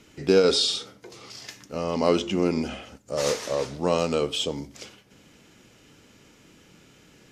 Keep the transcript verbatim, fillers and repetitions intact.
This, um, I was doing a, a run of some